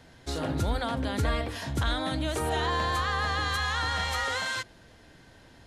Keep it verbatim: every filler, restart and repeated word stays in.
Moon of the night, I'm on your side.